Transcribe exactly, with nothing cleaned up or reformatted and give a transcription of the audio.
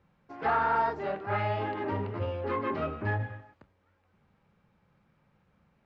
Does it rain?